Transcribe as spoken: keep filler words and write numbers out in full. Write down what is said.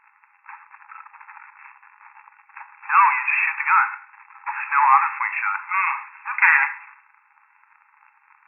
No, you just shoot the gun. Just no honest swing shot. Hmm, okay.